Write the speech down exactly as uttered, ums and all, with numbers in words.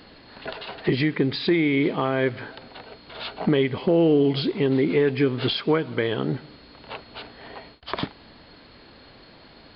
As you can see, I've made holes in the edge of the sweatband.